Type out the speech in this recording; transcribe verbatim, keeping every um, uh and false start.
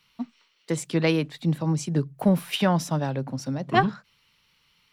Parce que là, il y a toute une forme aussi de confiance envers le consommateur. Mmh mh.